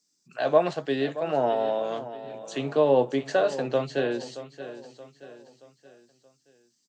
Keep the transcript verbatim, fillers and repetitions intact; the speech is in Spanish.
Vamos a pedir como cinco pizzas, entonces